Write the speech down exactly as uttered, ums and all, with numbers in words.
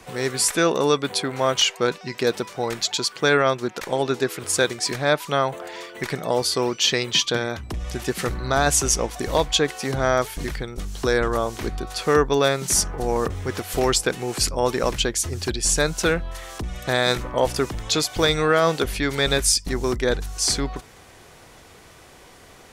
Maybe still a little bit too much, but you get the point. Just play around with all the different settings you have now. You can also change the, the different masses of the object you have. You can play around with the turbulence or with the force that moves all the objects into the center. And after just playing around a few minutes, you will get super